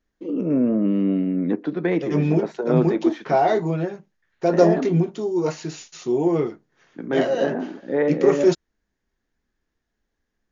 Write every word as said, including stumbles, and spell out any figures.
Hum, é tudo bem, tem É muito, é legislação, tem muito constituição. cargo, né? Cada um É, tem muito assessor. mas É, é, e é, é, professor